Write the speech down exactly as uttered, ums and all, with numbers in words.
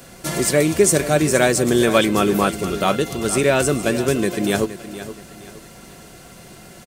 Israel के सरकारी ज़राए से मिलने वाली मालूमात के मुताबिक वज़ीर आज़म बेंजामिन नेतन्याहू